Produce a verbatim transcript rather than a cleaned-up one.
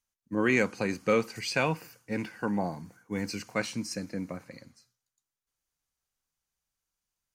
Maria plays both herself and her mom, who answers questions sent in by fans.